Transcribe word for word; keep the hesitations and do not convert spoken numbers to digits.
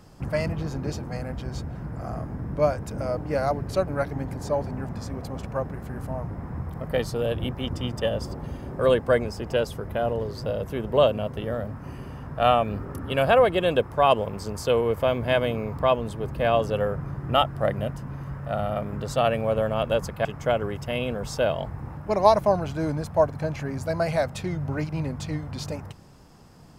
advantages and disadvantages. Um, but uh, yeah, I would certainly recommend consulting your, to see what's most appropriate for your farm. Okay, so that E P T test, early pregnancy test for cattle, is uh, through the blood, not the urine. Um, you know, how do I get into problems? And so if I'm having problems with cows that are not pregnant, um, deciding whether or not that's a cow to try to retain or sell. What a lot of farmers do in this part of the country is they may have two breeding and two distinct